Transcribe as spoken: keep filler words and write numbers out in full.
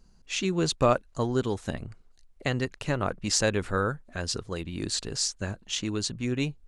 She was but a little thing, and it cannot be said of her, as of Lady Eustace, that she was a beauty.